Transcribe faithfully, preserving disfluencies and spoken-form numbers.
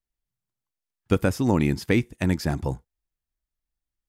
The Thessalonians' Faith and Example.